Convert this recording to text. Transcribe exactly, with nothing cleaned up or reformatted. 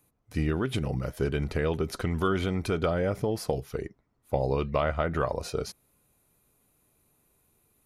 The original method entailed its conversion to diethyl sulfate, followed by hydrolysis.